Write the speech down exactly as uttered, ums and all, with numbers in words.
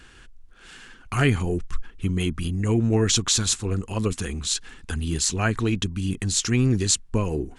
I hope he may be no more successful in other things than he is likely to be in stringing this bow.